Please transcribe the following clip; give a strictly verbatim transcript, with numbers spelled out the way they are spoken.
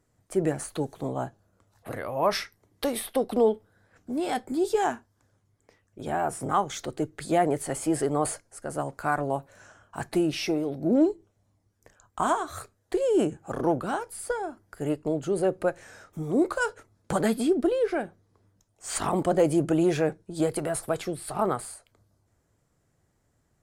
тебя стукнула. Врешь? Ты стукнул. Нет, не я. Я знал, что ты пьяница, сизый нос, сказал Карло. А ты еще и лгун? Ах ты, ругаться? Крикнул Джузеппе. Ну-ка, подойди ближе. Сам подойди ближе, я тебя схвачу за нос.